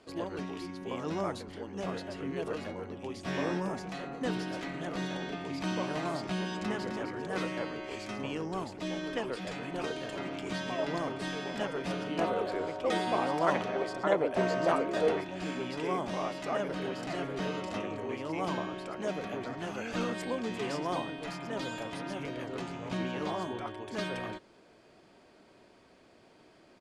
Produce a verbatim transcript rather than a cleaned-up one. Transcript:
Lonely voices, be alone. Never, never, never, lonely voices, be alone. Never, never, never, lonely voices, be alone. Never, never, never, ever, be alone. Never, ever, never, ever, be alone. Never, never, never, ever, be alone. Never, ever, never, ever, be alone. Never, ever, never, ever, be alone. Never, ever, never, ever, be alone. Never, ever, never, ever, be alone. Never, ever.